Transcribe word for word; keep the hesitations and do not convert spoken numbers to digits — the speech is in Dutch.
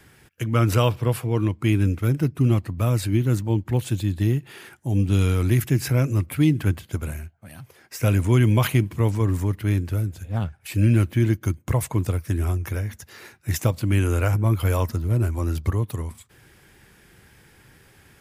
Ik ben zelf prof geworden op eenentwintig. Toen had de Belgische Wereldsbond plots het idee om de leeftijdsgrens naar tweeëntwintig te brengen. Oh ja. Stel je voor, je mag geen prof worden voor tweeëntwintig. Ja. Als je nu natuurlijk het profcontract in je hand krijgt, dan stapt ermee naar de rechtbank, ga je altijd winnen, want het is broodroof.